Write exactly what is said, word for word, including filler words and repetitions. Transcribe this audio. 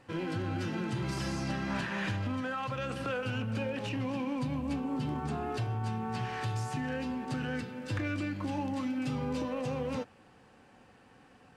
Me abres el pecho siempre que me culpas.